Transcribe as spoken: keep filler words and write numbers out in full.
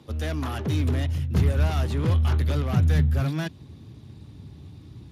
होते माटी में जेरा अजो अटकल बातें घर में